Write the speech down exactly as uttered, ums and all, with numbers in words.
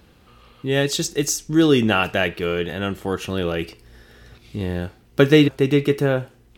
Yeah, it's just it's really not that good, and unfortunately, like, yeah. But they they did get to